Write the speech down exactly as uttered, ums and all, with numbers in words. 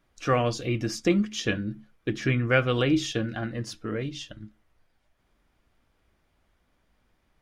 draws a distinction between revelation and inspiration.